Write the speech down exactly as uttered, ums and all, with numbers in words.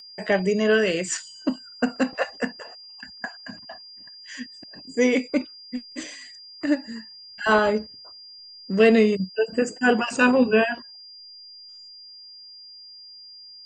sacar dinero de eso. Sí. Ay, bueno, y entonces, ¿cuál vas a jugar?